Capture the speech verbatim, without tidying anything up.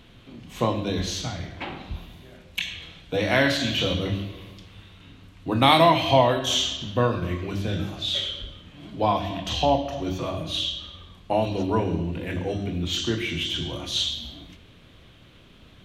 from their sight. They asked each other, were not our hearts burning within us while he talked with us on the road and opened the scriptures to us?